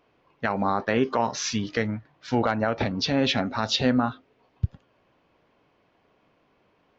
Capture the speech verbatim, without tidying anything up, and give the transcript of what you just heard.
油麻地覺士徑附近有停車場泊車嗎